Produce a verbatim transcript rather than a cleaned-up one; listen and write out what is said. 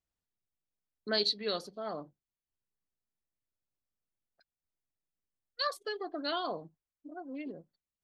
Na H B O, você fala? Ah, você tá em Portugal? Maravilha.